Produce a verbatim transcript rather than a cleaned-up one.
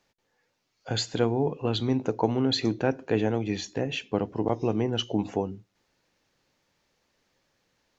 Estrabó l'esmenta com una ciutat que ja no existeix però probablement es confon.